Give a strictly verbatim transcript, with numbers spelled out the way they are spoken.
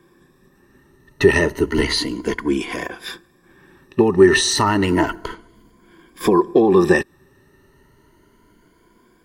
to have the blessing that we have. Lord, we're signing up for all of that.